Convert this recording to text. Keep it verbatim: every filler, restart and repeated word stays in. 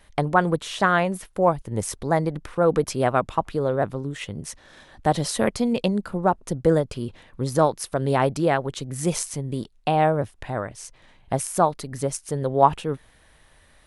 and one which shines forth in the splendid probity of our popular revolutions, that a certain incorruptibility results from the idea which exists in the air of Paris, as salt exists in the water